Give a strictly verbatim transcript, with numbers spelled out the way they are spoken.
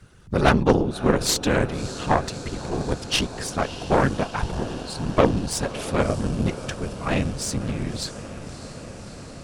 The Lambeaus were a sturdy, hearty people with cheeks like corned apples and bones set firm and knit with iron sinews.